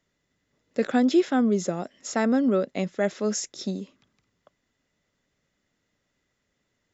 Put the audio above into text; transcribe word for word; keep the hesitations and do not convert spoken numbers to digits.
D'Kranji Farm Resort Simon Road and Raffles Quay